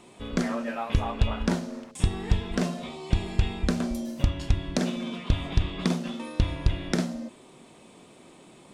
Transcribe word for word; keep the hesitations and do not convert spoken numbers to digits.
เดี๋ยวเดี๋ยวลองซ้อมก่อน